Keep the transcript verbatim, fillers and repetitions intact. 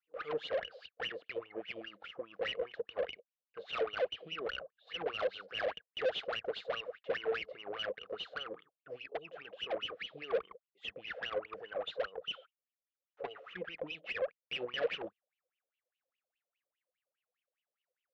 process that is being reviewed through their interplay. The sun-like hero symbolizes that, just like the self-generating light of the sun, the ultimate source of healing is to be found within ourselves. For Friedrich Nietzsche, a natural